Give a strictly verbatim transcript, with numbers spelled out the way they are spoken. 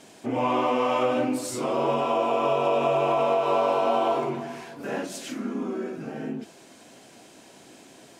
One song that's truer than